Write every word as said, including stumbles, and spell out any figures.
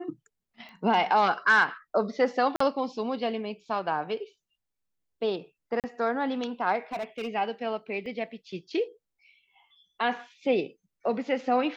Vai, ó. A. Obsessão pelo consumo de alimentos saudáveis. B. Transtorno alimentar caracterizado pela perda de apetite. A. C. Obsessão em